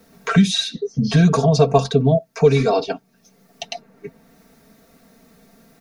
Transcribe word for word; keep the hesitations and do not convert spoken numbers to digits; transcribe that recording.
plus deux grands appartements pour les gardiens.